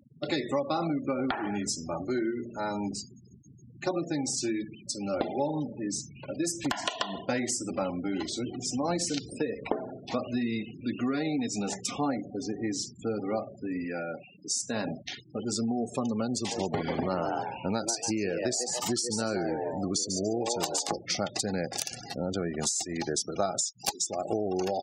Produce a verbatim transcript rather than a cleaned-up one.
Okay, for our bamboo bow, we need some bamboo, and a couple of things to, to know. One is uh, this piece is on the base of the bamboo, so it's nice and thick, but the, the grain isn't as tight as it is further up the, uh, the stem. But there's a more fundamental problem than that, and that's here. This this node, there was some water that's got trapped in it. I don't know if you can see this, but that's it's like all rock